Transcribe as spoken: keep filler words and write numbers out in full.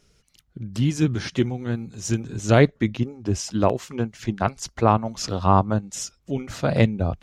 Diese Bestimmungen sind seit Beginn des laufenden Finanzplanungsrahmens unverändert.